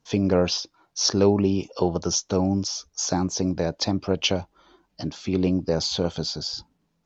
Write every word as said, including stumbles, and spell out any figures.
fingers slowly over the stones, sensing their temperature and feeling their surfaces.